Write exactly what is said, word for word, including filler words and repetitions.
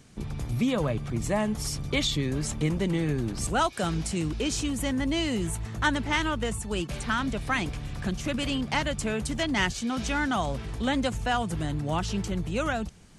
V O A presents Issues in the News. Welcome to Issues in the News. On the panel this week, Tom DeFrank, contributing editor to the National Journal. Linda Feldman, Washington Bureau